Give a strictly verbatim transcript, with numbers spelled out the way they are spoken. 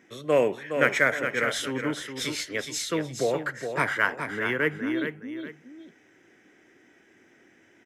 Знов на чашу пересуду тиснется в бок пожадные родни.